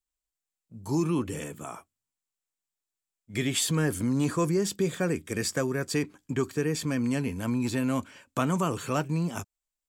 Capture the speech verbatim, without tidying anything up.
Gurudeva. Když jsme v Mnichově spěchali k restauraci, do které jsme měli namířeno, panoval chladný a